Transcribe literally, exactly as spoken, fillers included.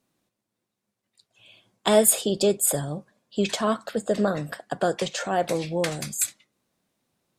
As he did so, he talked with the monk about the tribal wars.